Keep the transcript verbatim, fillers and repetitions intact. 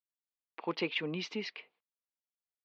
protektionistisk